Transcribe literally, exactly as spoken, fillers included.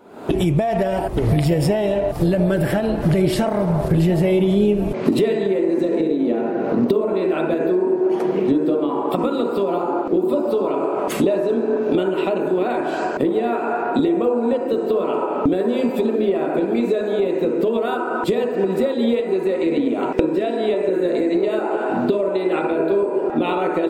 الإبادة في الجزائر لما دخل بدا يشرب في الجزائريين. الجالية الجزائرية الدور اللي لعبته قبل الثورة وفي الثورة لازم ما نحرفوهاش، هي اللي مولت الثورة. ثمانين بالمئة في الميزانية الثورة جات من الجالية الجزائرية. الجالية الجزائرية الدور اللي لعبته معركة